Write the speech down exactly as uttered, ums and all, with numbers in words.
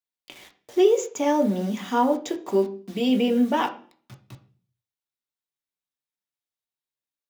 Please tell me how to cook bibimbap.